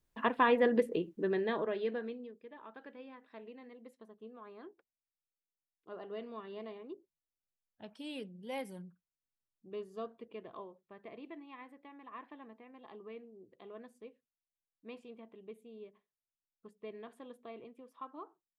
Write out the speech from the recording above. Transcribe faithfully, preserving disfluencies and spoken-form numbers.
عارفة عايزة ألبس إيه، بما إنها قريبة مني وكده أعتقد هي هتخلينا نلبس فساتين معينة أو ألوان معينة يعني. اكيد لازم. بالظبط كده اه، فتقريبا هي عايزة تعمل، عارفة لما تعمل ألوان ألوان الصيف، ماشي انت هتلبسي فستان نفس الستايل انت واصحابها،